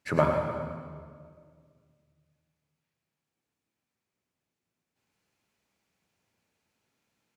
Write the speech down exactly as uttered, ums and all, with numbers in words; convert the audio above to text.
是吧？